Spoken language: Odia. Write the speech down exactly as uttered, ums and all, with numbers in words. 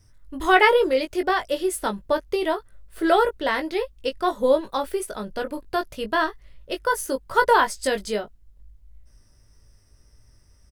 ଭଡ଼ାରେ ମିଳିଥିବା ଏହି ସମ୍ପତ୍ତିର ଫ୍ଲୋର୍ ପ୍ଲାନ୍‌ରେ ଏକ ହୋମ୍ ଅଫିସ୍ ଅନ୍ତର୍ଭୁକ୍ତ ଥିବା ଏକ ସୁଖଦ ଆଶ୍ଚର୍ଯ୍ୟ।